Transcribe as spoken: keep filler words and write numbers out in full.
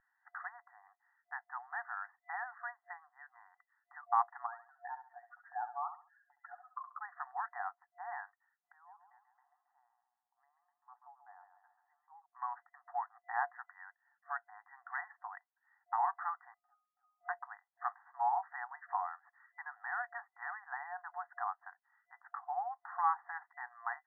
Creatine that delivers everything you need to optimize the appetite for fat loss, recover quickly from workouts, and build and maintain lean muscle mass, the single most important attribute for aging gracefully. Our protein directly from small family farms in America's dairy land of Wisconsin. It's cold processed and might